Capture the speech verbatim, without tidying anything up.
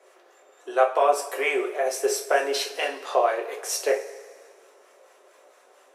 La Paz grew as the Spanish Empire extended.